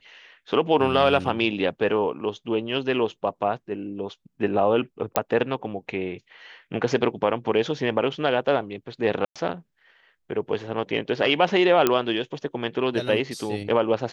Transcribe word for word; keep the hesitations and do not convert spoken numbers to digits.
Solo por un lado de la Mm, familia, pero los dueños de los papás, de los, del lado del eh, paterno, como que nunca se preocuparon por eso. Sin embargo, es una gata también, pues, de raza, pero pues esa no tiene. Entonces ahí vas a ir evaluando. Yo después te comento los ya lo, detalles y tú sí. evalúas